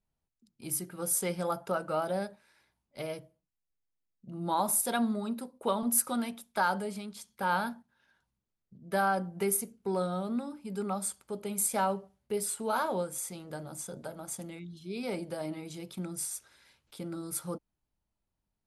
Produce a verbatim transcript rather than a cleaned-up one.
Isso que você relatou agora é, mostra muito quão desconectado a gente está da, desse plano e do nosso potencial pessoal, assim, da nossa, da nossa energia e da energia que nos, que nos rodeia.